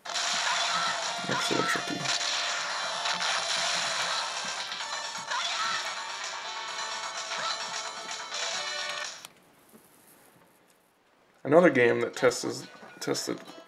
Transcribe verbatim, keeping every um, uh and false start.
Merci Workshop. Another game that tests tests the